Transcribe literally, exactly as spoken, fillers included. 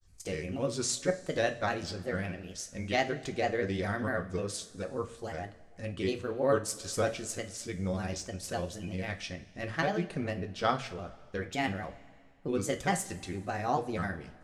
His aim was to strip the dead bodies of their enemies, and gather together the armor of those that were fled, and gave rewards to such as had signalized themselves in the action, and highly commended Joshua, their general, who was attested to by all the army,